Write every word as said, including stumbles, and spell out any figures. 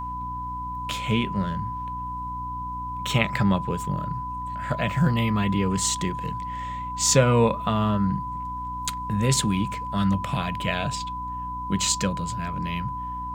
Caitlin can't come up with one. Her, and her name idea was stupid. So um, this week on the podcast, which still doesn't have a name,